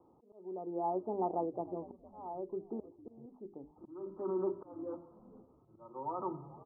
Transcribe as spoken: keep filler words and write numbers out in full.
Irregularidades en la erradicación forzada de cultivos ilícitos. veinte mil hectáreas la robaron.